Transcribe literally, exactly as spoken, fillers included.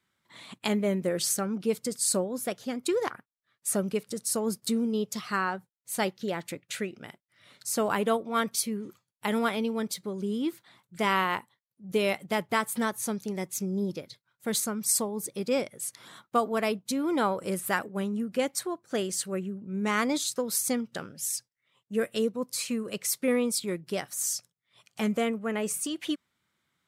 And then there's some gifted souls that can't do that. Some gifted souls do need to have psychiatric treatment. So I don't want to, I don't want anyone to believe that there, that that's not something that's needed. For some souls, it is. But what I do know is that when you get to a place where you manage those symptoms, you're able to experience your gifts. And then when I see people